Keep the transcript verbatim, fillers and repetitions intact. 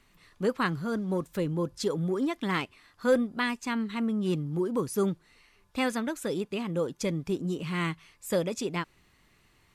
với khoảng hơn một phẩy một triệu mũi nhắc lại, hơn ba trăm hai mươi nghìn mũi bổ sung. Theo Giám đốc Sở Y tế Hà Nội Trần Thị Nhị Hà, Sở đã chỉ đạo